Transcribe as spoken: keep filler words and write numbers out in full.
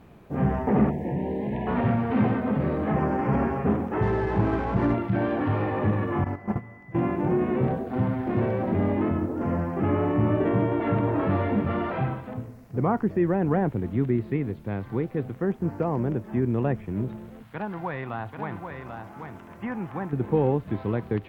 Democracy ran rampant at U B C this past week as the first installment of student elections got underway last Wednesday. Students went to the polls to select their